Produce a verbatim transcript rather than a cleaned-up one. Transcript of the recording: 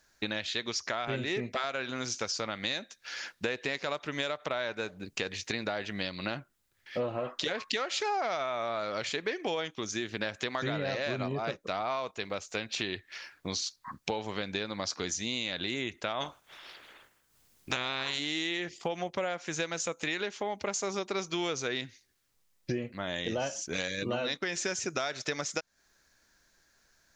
né? Chega os carros sim, ali, sim. para ali nos estacionamentos, daí tem aquela primeira praia, da, que é de Trindade mesmo, né? Uhum. Que, que eu achei, achei bem boa, inclusive, né? Tem uma sim, galera é bonita, lá e tal, tem bastante uns povo vendendo umas coisinhas ali e tal. Daí fomos para fizemos essa trilha e fomos para essas outras duas aí. Sim. Mas lá, é, lá... nem conheci a cidade, tem uma cidade